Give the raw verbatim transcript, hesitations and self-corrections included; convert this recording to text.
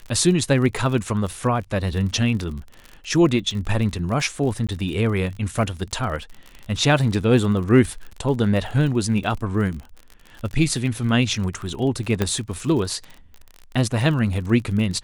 As soon as they recovered from the fright that had enchained them, Shoreditch and Paddington rushed forth into the area in front of the turret, and shouting to those on the roof, told them that Herne was in the upper room, a piece of information which was altogether superfluous, as the hammering had recommenced